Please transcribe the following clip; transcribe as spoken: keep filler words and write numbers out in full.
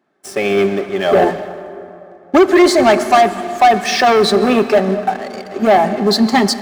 sane, you know. Yeah. We're producing like five five shows a week, and uh, yeah, it was intense.